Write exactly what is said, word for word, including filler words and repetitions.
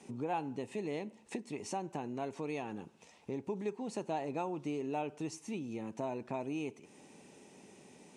Grand Defilé fit-Triq Sant'Anna l-Furjana. Il-pubbliku seta' igawdi l-artistrija tal-karrijiet